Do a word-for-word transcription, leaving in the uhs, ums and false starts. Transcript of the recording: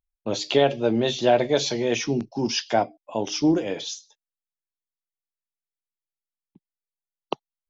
L'esquerda més llarga segueix un curs cap al sud-est.